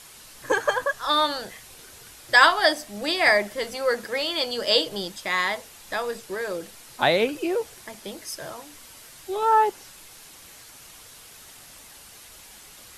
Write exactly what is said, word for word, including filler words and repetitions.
um, that was weird because you were green and you ate me, Chad. That was rude. I ate you? I think so. What?